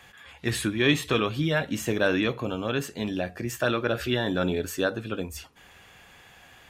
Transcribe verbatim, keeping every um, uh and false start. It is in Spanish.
Estudió histología y se graduó con honores en la cristalografía en la Universidad de Florencia.